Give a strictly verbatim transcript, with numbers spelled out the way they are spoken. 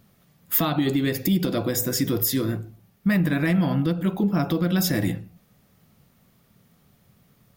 Fabio è divertito da questa situazione, mentre Raimondo è preoccupato per la serie.